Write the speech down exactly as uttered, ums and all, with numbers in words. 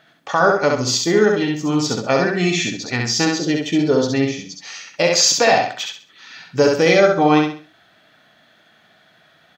part of the sphere of influence of other nations and sensitive to those nations, expect that they are going